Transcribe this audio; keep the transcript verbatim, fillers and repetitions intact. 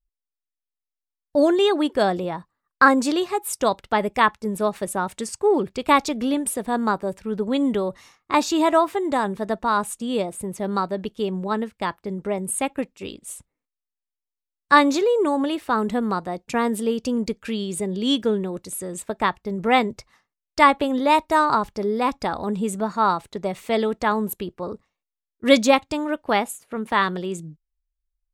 Only a week earlier, Anjali had stopped by the captain's office after school to catch a glimpse of her mother through the window, as she had often done for the past year since her mother became one of Captain Brent's secretaries. Anjali normally found her mother translating decrees and legal notices for Captain Brent, typing letter after letter on his behalf to their fellow townspeople, rejecting requests from families